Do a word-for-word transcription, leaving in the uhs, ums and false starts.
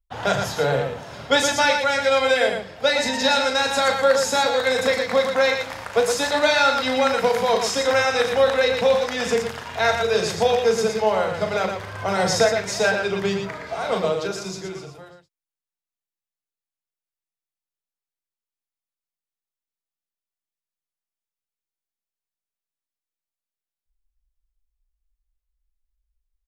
That's right. Mister Mike Franklin over there. Ladies and gentlemen, that's our first set. We're going to take a quick break. But stick around, you wonderful folks. Stick around. There's more great polka music after this. Polkas and more coming up on our second set. It'll be, I don't know, just as good as the first.